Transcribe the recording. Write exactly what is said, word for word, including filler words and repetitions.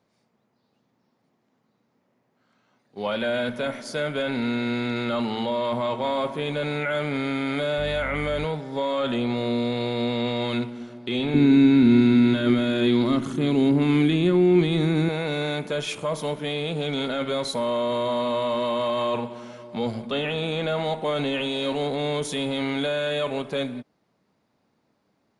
ولا تحسبن الله غافلا عما يعمل الظالمون إنما يؤخرهم ليوم تشخص فيه الأبصار مهطعين مقنعي رؤوسهم لا يرتد